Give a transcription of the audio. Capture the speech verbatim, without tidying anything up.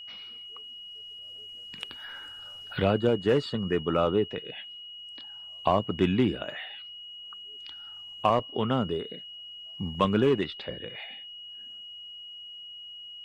राजा जय सिंह दे बुलावे ते आप दिल्ली आए। आप उन्हां दे बंगले विच ठहरे।